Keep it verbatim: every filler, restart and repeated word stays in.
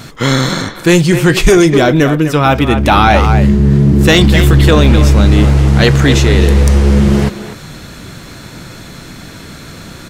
Thank you for killing me. I've never been so happy to die. Thank you for killing me, Slendy. I appreciate it.